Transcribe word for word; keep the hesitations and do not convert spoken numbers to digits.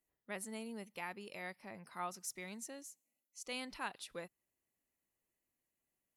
Resonating with Gabby, Erica, and Carl's experiences? Stay in touch with